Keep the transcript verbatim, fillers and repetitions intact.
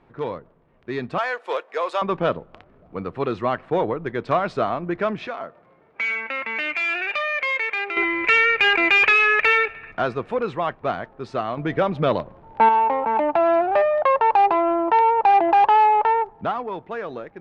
chord. The entire foot goes on the pedal. When the foot is rocked forward, the guitar sound becomes sharp. As the foot is rocked back, the sound becomes mellow. Now we'll play a lick.